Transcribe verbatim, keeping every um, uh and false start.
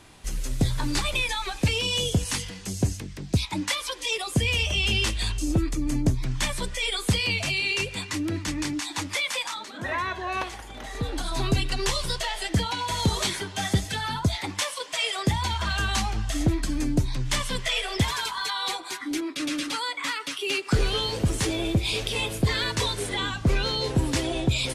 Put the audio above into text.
I'm lighting on my feet, and that's what they don't see. Mm-mm. That's what they don't see. Mm-mm. I'm dancing on my Bravo! Oh, make them move so fast I go, so fast I go, and that's what they don't know. Mm-mm. That's what they don't know. Mm-mm. But I keep cruising, can't stop, won't stop.